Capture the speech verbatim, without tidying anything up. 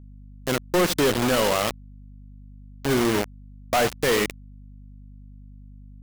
And of course we have Noah, who by faith